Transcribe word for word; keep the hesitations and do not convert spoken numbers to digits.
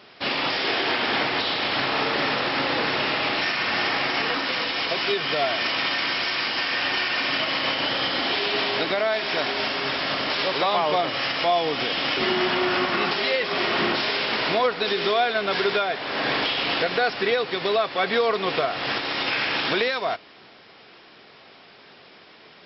Подтверждаем. Загорается лампа паузы. И здесь можно визуально наблюдать, когда стрелка была повернута влево,